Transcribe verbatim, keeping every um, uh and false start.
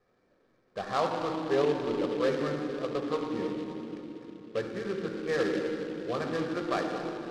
The house was filled with the fragrance of the perfume. But Judas Iscariot, one of his disciples,